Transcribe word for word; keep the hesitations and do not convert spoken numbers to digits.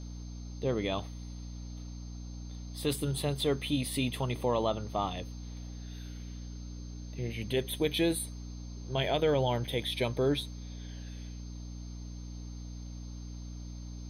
There we go. System sensor P C two four one one five. Here's your dip switches. My other alarm takes jumpers.